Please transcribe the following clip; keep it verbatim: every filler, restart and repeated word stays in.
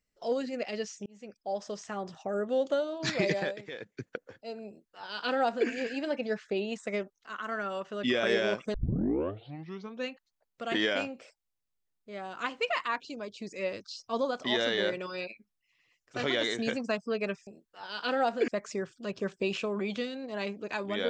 always being the edge of sneezing also sounds horrible though. Like, yeah, I, yeah. and I, I don't know. I feel like even like in your face, like I, I don't know. I feel like yeah, yeah. or something. But I yeah. think, yeah, I think I actually might choose itch. Although that's also yeah, very yeah. annoying. Because I oh, feel yeah, like sneezing, because I feel like it, I don't know, if it affects your like your facial region, and I like I wonder